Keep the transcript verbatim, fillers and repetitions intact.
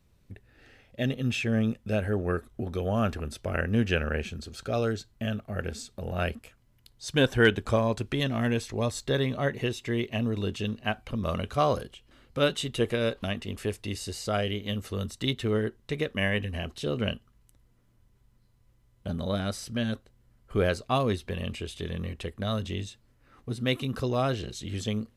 and ensuring that her work will go on to inspire new generations of scholars and artists alike. Smith heard the call to be an artist while studying art history and religion at Pomona College, but she took a nineteen fifties society-influenced detour to get married and have children. Nonetheless, Smith, who has always been interested in new technologies, was making collages using